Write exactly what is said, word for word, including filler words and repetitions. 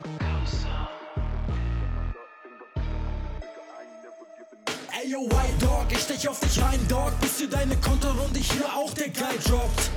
Ey yo, White Dog, ich stech auf dich rein, Dog, bis dir deine Konterrunde hier auch der Guy droppt.